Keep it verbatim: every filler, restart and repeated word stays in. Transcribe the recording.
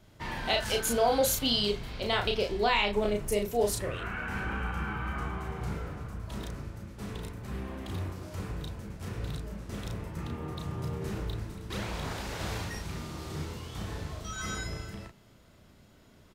at its normal speed and not make it lag when it's in full screen.